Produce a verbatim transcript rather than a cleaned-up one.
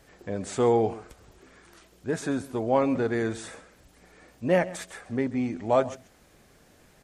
And so this is the one that is next, maybe lodged